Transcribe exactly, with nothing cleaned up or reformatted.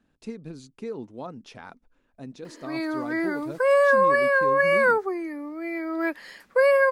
Tib has killed one chap, and just after I bought her, she nearly killed me.